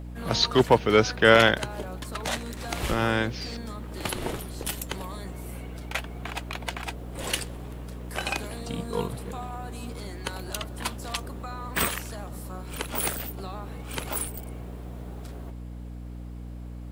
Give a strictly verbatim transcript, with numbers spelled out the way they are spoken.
A scooper for this guy. Nice.